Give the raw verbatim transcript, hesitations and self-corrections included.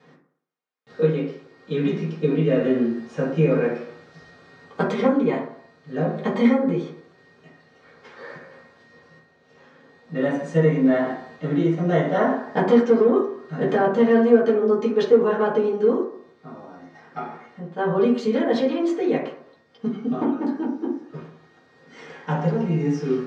Oiek, euritik eurira den zanti horrek. Aterrandia? Lau? Aterrandi. Beraz, zer egin da, euri izan da eta? Atertu du, eta aterraldi baten ondotik beste ugar bat egin du. Eta holik ziren, aserien izteiak. Aterraldi dizu.